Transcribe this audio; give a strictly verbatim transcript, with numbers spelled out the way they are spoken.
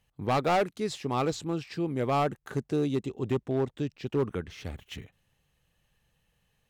واگاڈ کِس شُمالس منٛز چھُ میواڑ خٕطہٕ ییٚتہِ اُدے پور تہٕ چِتوڑ گڑھ شہر چھِ۔